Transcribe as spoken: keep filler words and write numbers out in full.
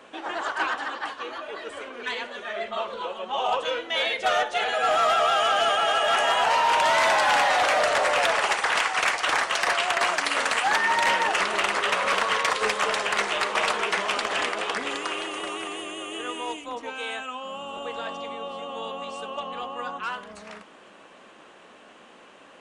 I am the very model of a modern Major General. No more formal gear. We'd like to give you a few more pieces of popular opera and